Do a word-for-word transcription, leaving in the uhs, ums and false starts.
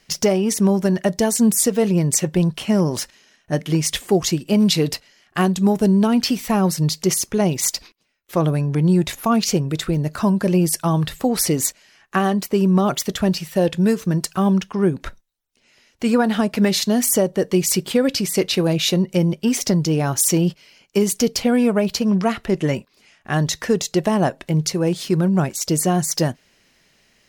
Today, more than a dozen civilians have been killed, at least forty injured, and more than ninety thousand displaced, following renewed fighting between the Congolese armed forces and the March the twenty-third movement armed group. The U N High Commissioner said that the security situation in eastern D R C is deteriorating rapidly and could develop into a human rights disaster.